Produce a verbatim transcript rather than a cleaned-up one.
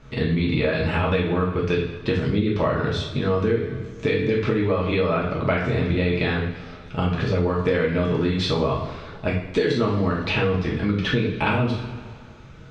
in media and how they work with the different media partners. You know, they're they're, they're pretty well heeled. I'll go back to the N B A again um, because I work there and know the league so well. Like, there's no more talented. I mean, between Adams